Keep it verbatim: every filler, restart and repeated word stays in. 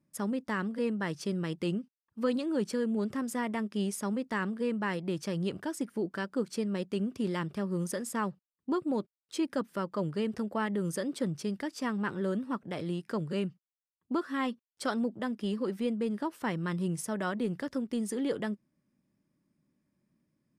sáu mươi tám game bài trên máy tính. Với những người chơi muốn tham gia đăng ký sáu mươi tám game bài để trải nghiệm các dịch vụ cá cược trên máy tính thì làm theo hướng dẫn sau. Bước một. Truy cập vào cổng game thông qua đường dẫn chuẩn trên các trang mạng lớn hoặc đại lý cổng game. Bước hai. Chọn mục đăng ký hội viên bên góc phải màn hình, sau đó điền các thông tin dữ liệu đăng